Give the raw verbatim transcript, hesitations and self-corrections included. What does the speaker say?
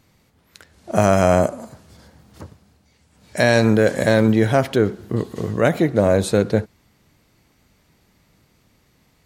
Uh, and and you have to recognize that the,